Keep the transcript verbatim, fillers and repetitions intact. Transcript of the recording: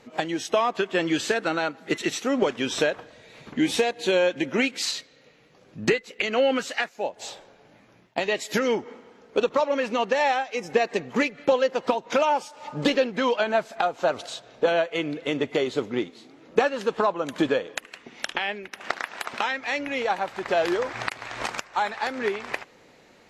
And you started and you said, and uh, it's, it's true what you said, you said uh, the Greeks did enormous efforts. And that's true. But the problem is not there, it's that the Greek political class didn't do enough efforts uh, in, in the case of Greece. That is the problem today. And I'm angry, I have to tell you. I'm angry